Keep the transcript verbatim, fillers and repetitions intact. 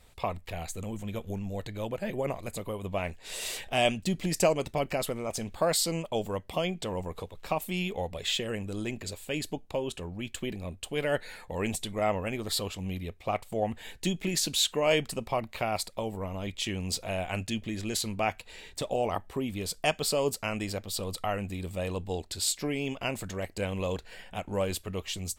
podcast. I know we've only got one more to go, but hey, why not? Let's not go out with a bang. Um, do please tell them about the podcast, whether that's in person, over a pint, or over a cup of coffee, or by sharing the link as a Facebook post, or retweeting on Twitter, or Instagram, or any other social media platform. Do please subscribe to the podcast over on iTunes, uh, and do please listen back to all our previous episodes, and these episodes are indeed available to stream and for direct download at rise productions